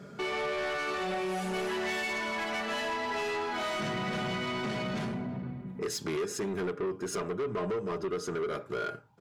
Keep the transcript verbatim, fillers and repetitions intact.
S B S Sinhala ප්‍රවෘත්ති සමග මම මధుර සෙනවිරත්න.